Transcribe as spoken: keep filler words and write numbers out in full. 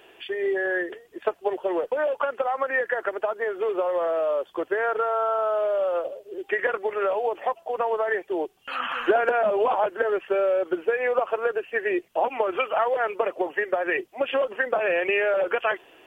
شيء يسقطوا الخلوة. وكانت العملية كاكا متعدين زوز على سكوتير كي قربوا هو ضحك ونوض عليه توت. لا لا واحد لابس بالزي والآخر لابس سيفي. هم زوز عوان برك واقفين بعدين. مش واقفين بعدين يعني قطع